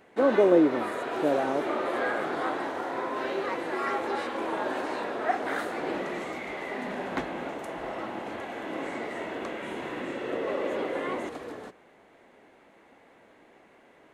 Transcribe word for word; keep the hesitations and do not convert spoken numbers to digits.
Don't believe him, said Alf.